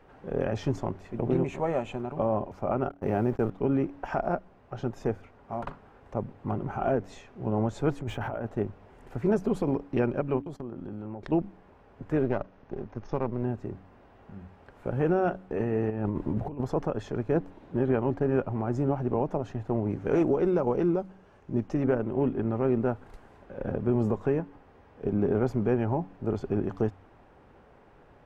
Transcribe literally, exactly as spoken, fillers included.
عشرين سم. اديني شويه عشان اروح. اه فانا يعني انت بتقول لي حقق عشان تسافر. اه طب ما انا ما حققتش، ولو ما سافرتش مش هحقق تاني. ففي ناس توصل يعني قبل ما توصل للمطلوب ترجع تتسرب منها تاني. فهنا بكل بساطه الشركات نرجع نقول تاني لا هم عايزين الواحد يبقى وتر عشان يهتموا بيه، والا والا نبتدي بقى نقول ان الراجل ده بمصداقيه الرسم البياني اهو، درس القياس